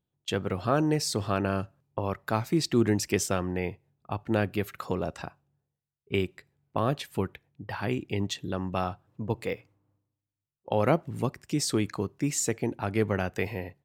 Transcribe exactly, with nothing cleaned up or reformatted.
जब रोहान ने सुहाना और काफ़ी स्टूडेंट्स के सामने अपना गिफ्ट खोला था, एक पाँच फुट ढाई इंच लंबा बुके। और अब वक्त की सुई को तीस सेकंड आगे बढ़ाते हैं